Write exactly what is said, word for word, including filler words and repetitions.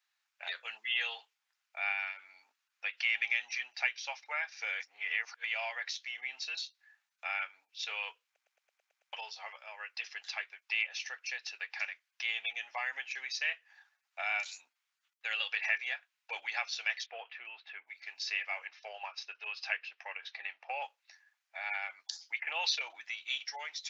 uh, yep. Unreal, um, like gaming engine type software for V R experiences. Um, so models are, are a different type of data structure to the kind of gaming environment, should we say. Um, they're a little bit heavier, but we have some export tools to we can save out in formats that those types of products can import. Um, we can also, with the eDrawings